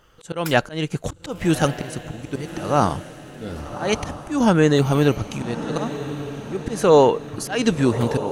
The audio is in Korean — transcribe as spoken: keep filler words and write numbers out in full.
처럼 약간 이렇게 쿼터 뷰 상태에서 보기도 했다가 네. 아예 탑뷰 화면의 화면으로 바뀌기도 했다가 옆에서 사이드 뷰 형태로